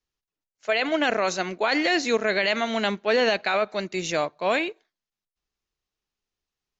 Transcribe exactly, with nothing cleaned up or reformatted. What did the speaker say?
Farem un arròs amb guatlles i ho regarem amb una ampolla de cava contijoch, oi?